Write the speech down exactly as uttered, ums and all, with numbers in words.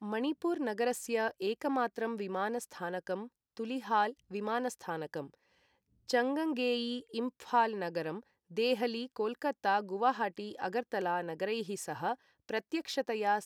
मणिपुर नगरस्य एकमात्रं विमानस्थानकं तुलिहाल् विमानस्थानकम्, चङ्गङ्गेई, इम्फाल् नगरं, देहली, कोल्कत्ता, गुवाहाटी, अगरतला नगरैः सह प्रत्यक्षतया